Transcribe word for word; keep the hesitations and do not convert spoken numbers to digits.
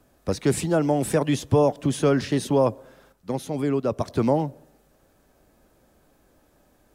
Parce que finalement, faire du sport tout seul chez soi, dans son vélo d'appartement,